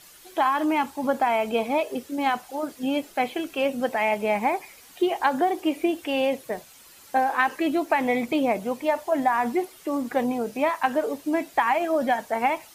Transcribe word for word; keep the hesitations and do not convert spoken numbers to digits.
star में आपको बताया गया है, इसमें आपको ये स्पेशल केस बताया गया है कि अगर किसी केस आपकी जो पेनल्टी है जो कि आपको लार्जेस्ट चूज करनी होती है, अगर उसमें टाई हो जाता है